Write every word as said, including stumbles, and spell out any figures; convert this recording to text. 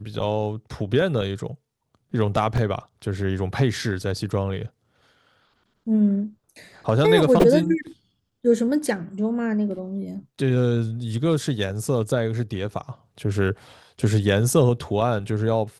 比较普遍的一种一种搭配吧，就是一种配饰在西装里。嗯，好像那个方巾有什么讲究吗？那个东西？这个一个是颜色，再一个是叠法，就是就是颜色和图案，就是要